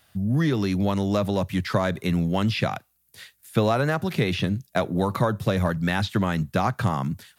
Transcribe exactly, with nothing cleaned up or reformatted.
really want to level up your tribe in one shot. Fill out an application at work hard play hard mastermind dot com.